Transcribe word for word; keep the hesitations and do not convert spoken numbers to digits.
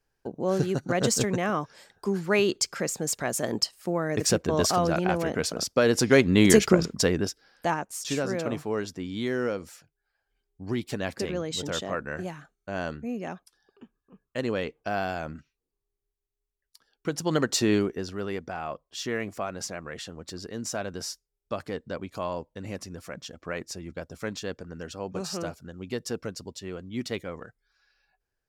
Well, you register now. Great Christmas present for the Except people. Except that this comes oh, out you know after what? Christmas. But it's a great New Year's gr- present. Say this. That's twenty twenty-four true. Is the year of reconnecting with our partner. Yeah. Um, there you go. Anyway, um, principle number two is really about sharing fondness and admiration, which is inside of this bucket that we call enhancing the friendship, right? So you've got the friendship and then there's a whole bunch mm-hmm. of stuff. And then we get to principle two and you take over.